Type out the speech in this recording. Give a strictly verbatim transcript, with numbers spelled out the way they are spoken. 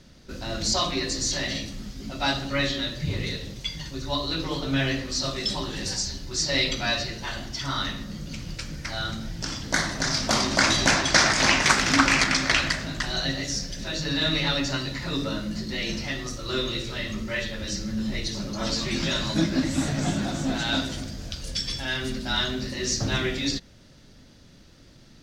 Uh, Soviets are saying about the Brezhnev period with what liberal American Sovietologists were saying about it at the time. Um, uh, it's, firstly, that only Alexander Coburn today tends the lonely flame of Brezhnevism in the pages of the Wall Street Journal, uh, and, and is now reduced